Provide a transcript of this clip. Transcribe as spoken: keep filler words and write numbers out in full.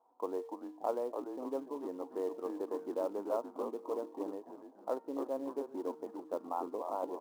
A la decisión del gobierno Petro de retirarle las condecoraciones, al fin organizó Ciro Jesús Armando Arias